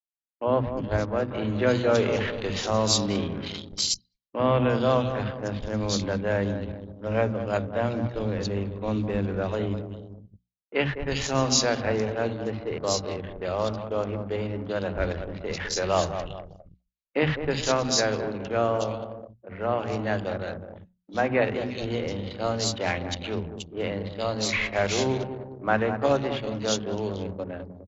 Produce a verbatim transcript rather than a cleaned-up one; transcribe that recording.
گفت فرمود اینجا جای اختصام نیست. قال لا تختصموا لدی لقد قدمت الیکم بالوعید. اختصام در حقیقت مثل باب اختیار گاهی بین دو نفر مثل اختلاف. اختصام در اونجا راهی ندارد مگر اینکه یه انسان جنگجو، یه انسان شرور، ملکاتش اونجا ظهور میکنن.